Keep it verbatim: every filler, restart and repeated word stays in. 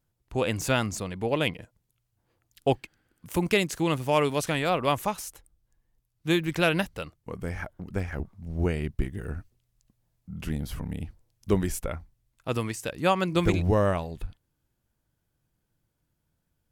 på en Svensson i Borlänge. Och funkar inte skolan för Faro, vad ska han göra? Då är han fast. Du blir klarinetten. Well, they, ha- they have way bigger dreams for me. De visste. Ja, de visste. Ja, men de The vill... world.